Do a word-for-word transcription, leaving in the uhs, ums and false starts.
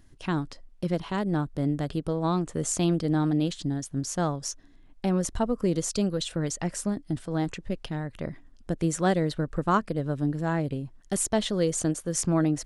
count if it had not been that he belonged to the same denomination as themselves, and was publicly distinguished for his excellent and philanthropic character. But these letters were provocative of anxiety, especially since this morning's